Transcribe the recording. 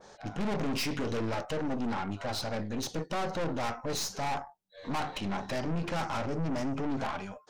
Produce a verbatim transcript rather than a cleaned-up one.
Il primo principio della termodinamica sarebbe rispettato da questa macchina termica a rendimento unitario.